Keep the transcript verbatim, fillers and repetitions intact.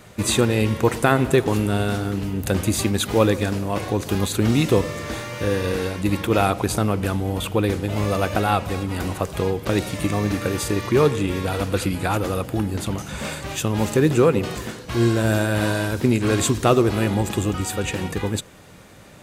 Edizione importante con eh, tantissime scuole che hanno accolto il nostro invito, eh, addirittura quest'anno abbiamo scuole che vengono dalla Calabria, quindi hanno fatto parecchi chilometri per essere qui oggi, dalla Basilicata, dalla Puglia, insomma ci sono molte regioni, il, quindi il risultato per noi è molto soddisfacente. Come